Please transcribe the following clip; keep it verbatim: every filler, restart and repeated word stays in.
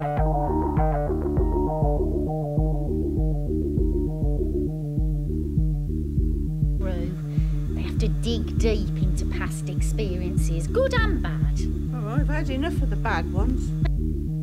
They have to dig deep into past experiences, good and bad. Oh, I've had enough of the bad ones.